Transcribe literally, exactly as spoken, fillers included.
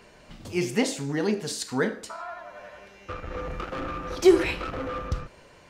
Is this really the script? You do great.